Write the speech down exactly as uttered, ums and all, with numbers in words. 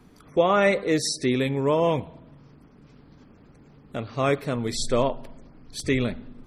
Why is stealing wrong? And how can we stop stealing?